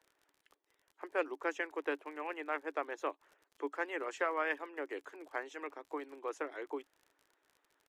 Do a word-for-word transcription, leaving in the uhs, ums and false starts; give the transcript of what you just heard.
한편 루카셴코 대통령은 이날 회담에서 북한이 러시아와의 협력에 큰 관심을 갖고 있는 것을 알고 있,